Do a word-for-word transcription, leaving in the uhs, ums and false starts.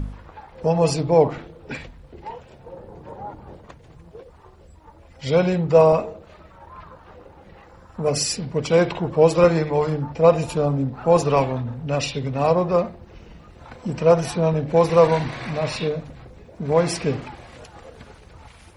Pomozi Bog. Želim da vas u početku pozdravim ovim tradicionalnim pozdravom našeg naroda i tradicionalnim pozdravom naše vojske.